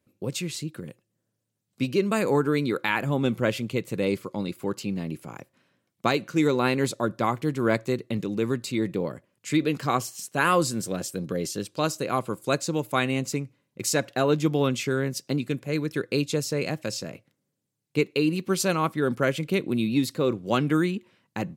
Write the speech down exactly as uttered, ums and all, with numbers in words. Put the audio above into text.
What's your secret? Begin by ordering your at-home impression kit today for only fourteen ninety-five. Bite Clear aligners are doctor-directed and delivered to your door. Treatment costs thousands less than braces, plus they offer flexible financing, accept eligible insurance, and you can pay with your H S A F S A. Get eighty percent off your impression kit when you use code WONDERY at